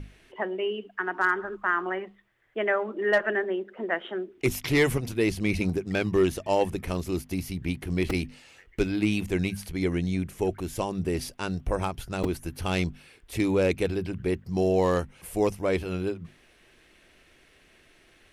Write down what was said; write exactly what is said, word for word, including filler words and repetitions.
To leave and abandon families, you know, living in these conditions. It's clear from today's meeting that members of the Council's D C P committee believe there needs to be a renewed focus on this, and perhaps now is the time to uh, get a little bit more forthright and a little